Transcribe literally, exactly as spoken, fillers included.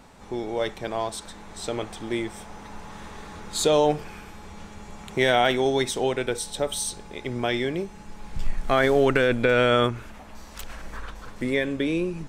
who I can ask someone to leave. So yeah, I always order the stuffs in my uni. I ordered uh, B and B,